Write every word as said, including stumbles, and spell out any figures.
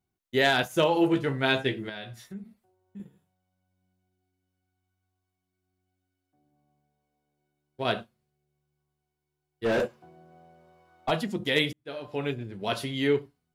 Yeah, so overdramatic, man. What? Yeah. Aren't you forgetting the opponent is watching you?